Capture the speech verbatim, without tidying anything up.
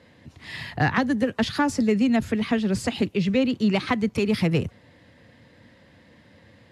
عدد الأشخاص الذين في الحجر الصحي الإجباري إلى حد التاريخ هذا